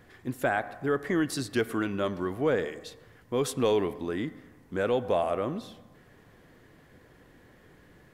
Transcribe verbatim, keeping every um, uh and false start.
In fact, their appearances differ in a number of ways, most notably metal bottoms,